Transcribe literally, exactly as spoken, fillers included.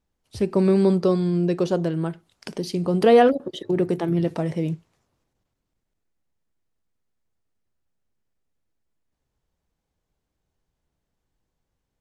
Se come un montón de cosas del mar. Entonces, si encontráis algo, pues seguro que también les parece bien.